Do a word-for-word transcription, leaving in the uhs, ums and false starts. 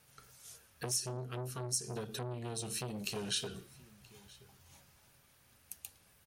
Es hing anfangs in der Tommy-Josephin-Kirche.